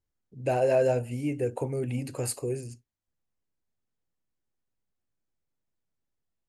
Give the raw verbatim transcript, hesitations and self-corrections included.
da, da, da vida, como eu lido com as coisas.